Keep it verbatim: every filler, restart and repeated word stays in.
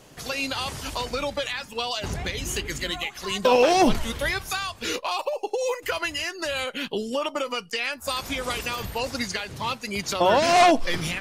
clean up a little bit, as well as Basic is going to get cleaned up. Oh. One, two, three himself. Oh, Hoon coming in there. A little bit of a dance off here right now. Both of these guys taunting each other. Oh, and